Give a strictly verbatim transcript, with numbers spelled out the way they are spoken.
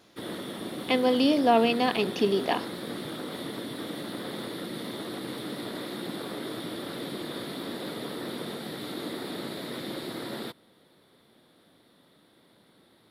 Emily, Lorena, and Tillida.